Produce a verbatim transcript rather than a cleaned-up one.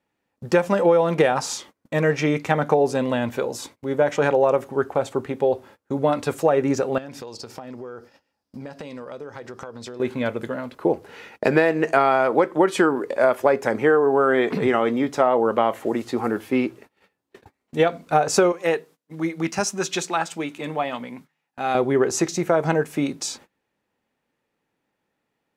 Definitely oil and gas, energy, chemicals, and landfills. We've actually had a lot of requests for people who want to fly these at landfills to find where methane or other hydrocarbons are leaking out of the ground. Cool. And then uh, what, what's your uh, flight time? Here we're, you know, in Utah, we're about forty-two hundred feet. Yep. Uh, so it, we, we tested this just last week in Wyoming. Uh, we were at sixty-five hundred feet.